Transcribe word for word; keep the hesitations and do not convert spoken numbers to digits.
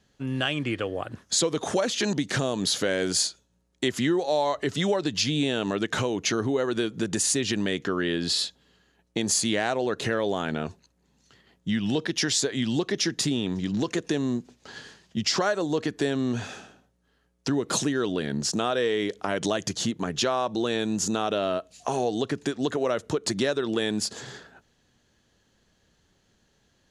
ninety to one. So the question becomes, Fez, if you are if you are the G M or the coach or whoever the, the decision maker is in Seattle or Carolina, you look at your you look at your team, you look at them, you try to look at them through a clear lens, not a I'd like to keep my job lens, not a oh look at the, look at what I've put together lens.